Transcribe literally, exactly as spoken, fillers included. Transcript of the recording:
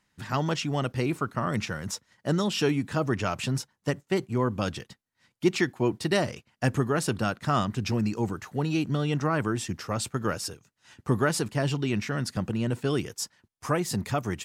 how much you want to pay for car insurance, and they'll show you coverage options that fit your budget. Get your quote today at Progressive dot com to join the over twenty-eight million drivers who trust Progressive. Progressive Casualty Insurance Company and Affiliates. Price and coverage